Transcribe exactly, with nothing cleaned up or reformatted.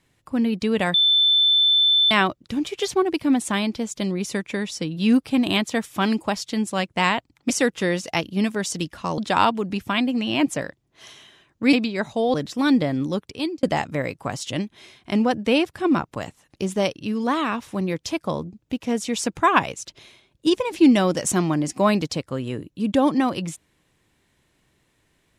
when we do it ourselves. Now, don't you just want to become a scientist and researcher so you can answer fun questions like that? Researchers at University College job would be finding the answer. Maybe your whole College London looked into that very question, and what they've come up with is that you laugh when you're tickled because you're surprised. Even if you know that someone is going to tickle you, you don't know exactly